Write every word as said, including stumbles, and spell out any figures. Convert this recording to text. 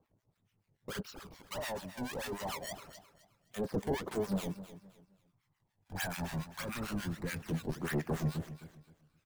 It's called B A L F, and it's a pretty cool name. Um, I think this is got some great things.